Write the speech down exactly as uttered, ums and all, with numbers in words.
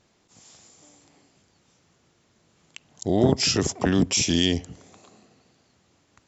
лучше включи